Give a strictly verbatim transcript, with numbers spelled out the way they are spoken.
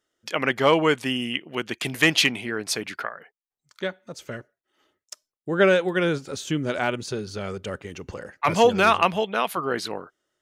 I'm going to go with the with the convention here and say Drukhari. Yeah, that's fair. We're gonna we're gonna assume that Adam says uh, the Dark Angel player. That's I'm holding out. I'm holding out for Greyzor.